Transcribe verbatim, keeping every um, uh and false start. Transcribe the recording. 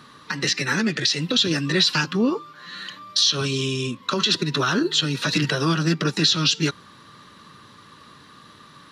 Antes que nada me presento, soy Andrés Fatuo, soy coach espiritual, soy facilitador de procesos bio